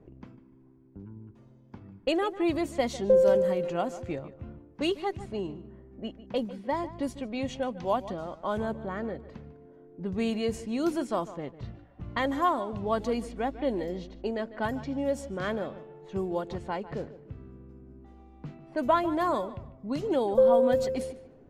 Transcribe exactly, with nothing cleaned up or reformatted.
In our previous sessions on hydrosphere, we had seen the exact distribution of water on our planet, the various uses of it, and how water is replenished in a continuous manner through water cycle. So by now, we know how much is